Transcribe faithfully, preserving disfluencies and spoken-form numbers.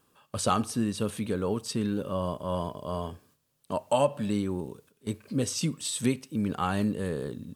Og samtidig så fik jeg lov til at, at, at, at opleve et massivt svigt i min egen øh,